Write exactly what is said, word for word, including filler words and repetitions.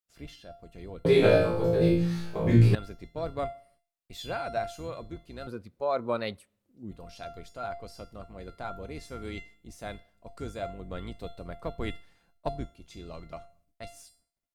frissebb, hogyha jól télen, akkor pedig a Bükki Nemzeti Parkban. És ráadásul a Bükki Nemzeti Parkban egy újdonsággal is találkozhatnak majd a tábor résztvevői, hiszen a közelmúltban nyitotta meg kapuit a Bükki Csillagda. Ez